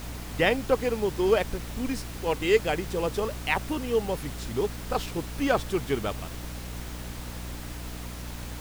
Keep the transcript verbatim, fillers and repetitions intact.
গ্যাংটকের মতো একটা ট্যুরিস্ট স্পটে গাড়ি চলাচল এত নিয়মমাফিক ছিল তা সত্যিই আশ্চর্যের ব্যাপার।